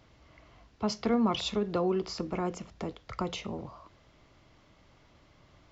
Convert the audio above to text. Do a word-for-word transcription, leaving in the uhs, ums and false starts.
построй маршрут до улицы братьев ткачевых